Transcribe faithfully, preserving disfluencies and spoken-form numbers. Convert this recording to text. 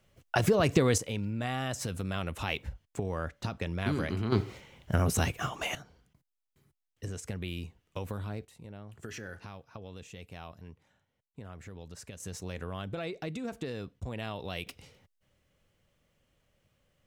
I feel like there was a massive amount of hype for Top Gun Maverick. Mm-hmm. And I was like, oh man, is this going to be overhyped? You know, for sure. How, how will this shake out? And, you know, I'm sure we'll discuss this later on, but I, I do have to point out, like,